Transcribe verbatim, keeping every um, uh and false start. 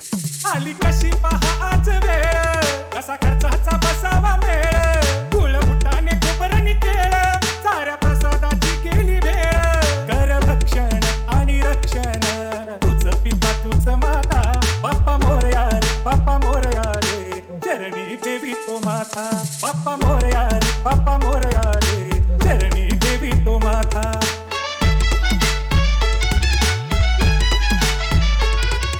आली कशी पहा आज वेळ, कसा खर्चाचा बसावा मेळ, गुळ फुटाने खोबरणी केळ, साऱ्या प्रसादाची केली वेळ, कर भक्षण आणि रक्षण तुझ पिता तुझ माता, बाप्पा मोरया रे बाप्पा मोरया रे, चरणी देवी तो माता, बाप्पा मोरया रे बाप्पा मोरया रे, चरणी देवी तो माता।